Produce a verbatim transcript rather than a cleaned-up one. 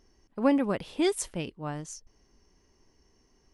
I wonder what his fate was.